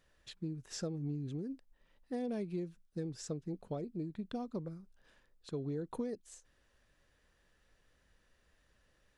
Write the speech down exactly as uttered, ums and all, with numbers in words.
me with some amusement, and I give them something quite new to talk about. So we are quits.